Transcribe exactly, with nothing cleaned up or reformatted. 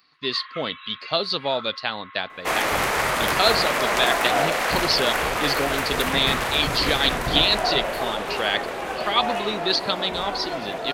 this point because of all the talent that they have, because of the fact that Nick Bosa is going to demand a gigantic contract probably this coming offseason.